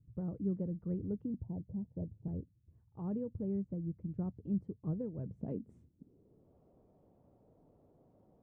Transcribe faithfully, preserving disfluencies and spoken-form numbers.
Sprout, you'll get a great looking podcast website, audio players that you can drop into other websites,